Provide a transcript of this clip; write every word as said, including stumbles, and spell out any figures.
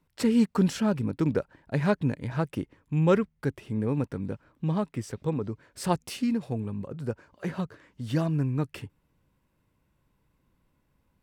ꯆꯍꯤ ꯀꯨꯟꯊ꯭ꯔꯥꯒꯤ ꯃꯇꯨꯡꯗ ꯑꯩꯍꯥꯛꯅ ꯑꯩꯍꯥꯛꯀꯤ ꯃꯔꯨꯞꯀ ꯊꯦꯡꯅꯕ ꯃꯇꯝꯗ ꯃꯍꯥꯛꯀꯤ ꯁꯛꯐꯝ ꯑꯗꯨ ꯁꯥꯊꯤꯅ ꯍꯣꯡꯂꯝꯕ ꯑꯗꯨꯗ ꯑꯩꯍꯥꯛ ꯌꯥꯝꯅ ꯉꯛꯈꯤ ꯫